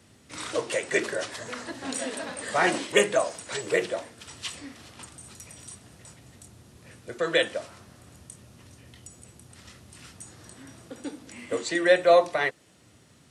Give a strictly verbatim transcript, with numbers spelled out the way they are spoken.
Okay, good girl. Find red dog. Find red dog. Look for red dog. Don't see red dog, find